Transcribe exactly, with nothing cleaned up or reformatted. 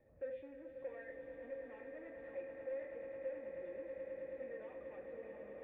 So she's a skirt, and it's not even a tight skirt, it's still loose, so you're not constantly having